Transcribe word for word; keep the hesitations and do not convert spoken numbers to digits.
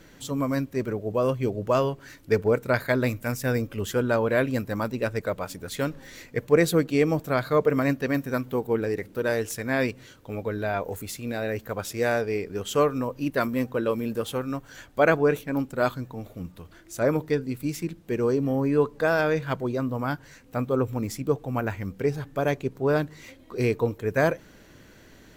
Sumamente preocupados y ocupados de poder trabajar las instancias de inclusión laboral y en temáticas de capacitación. Es por eso que hemos trabajado permanentemente tanto con la directora del SENADI como con la Oficina de la Discapacidad de, de Osorno y también con la Humilde Osorno para poder generar un trabajo en conjunto. Sabemos que es difícil, pero hemos ido cada vez apoyando más tanto a los municipios como a las empresas para que puedan eh, concretar